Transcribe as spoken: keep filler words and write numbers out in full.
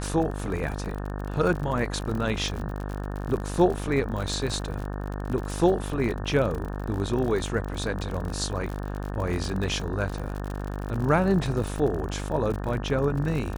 looked thoughtfully at it, heard my explanation, looked thoughtfully at my sister, looked thoughtfully at Joe, who was always represented on the slate by his initial letter, and ran into the forge followed by Joe and me.